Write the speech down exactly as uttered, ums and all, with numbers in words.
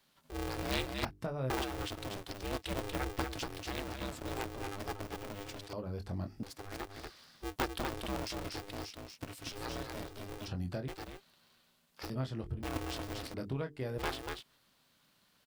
Patada de los actos de autoridad que eran, que eran pactos actos de guerra, ¿eh? Fue como la parte que lo he dicho hasta ahora de esta, man, de esta manera. Pacto de todos los actos profesionales del mundo sanitario. Además, en los primeros meses de legislatura, que además